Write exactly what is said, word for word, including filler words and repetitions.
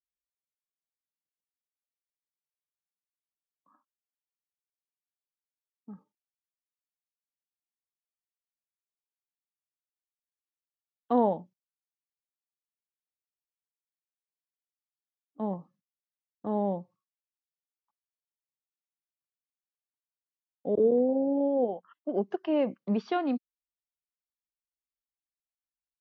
어. 어. 어. 어. 오. 어 어떻게 미션 임